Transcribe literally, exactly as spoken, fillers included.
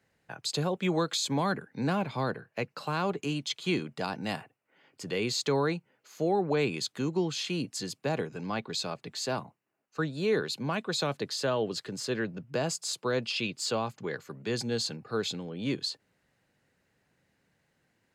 apps to help you work smarter, not harder, at cloud H Q dot net. Today's story, four ways Google Sheets is better than Microsoft Excel. For years, Microsoft Excel was considered the best spreadsheet software for business and personal use.